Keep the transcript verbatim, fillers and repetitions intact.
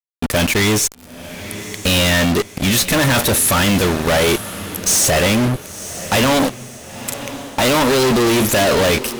countries, and you just kind of have to find the right setting. I don't I don't really believe that, like,